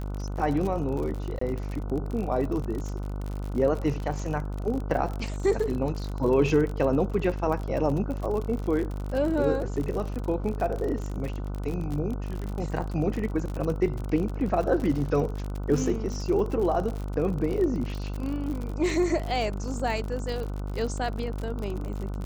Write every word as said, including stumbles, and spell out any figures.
saiu na noite, aí ficou com um idol desse, e ela teve que assinar contrato, aquele non-disclosure, que ela não podia falar quem era, ela nunca falou quem foi. Uhum. Eu sei que ela ficou com um cara desse, mas tipo, tem um monte de contrato, um monte de coisa pra manter bem privada a vida, então eu hum. sei que esse outro lado também existe. Hum. É, dos idols eu, eu sabia também, mas aqui